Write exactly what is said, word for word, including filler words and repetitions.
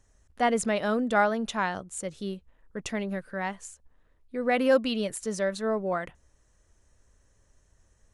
"That is my own darling child," said he, returning her caress. "Your ready obedience deserves a reward."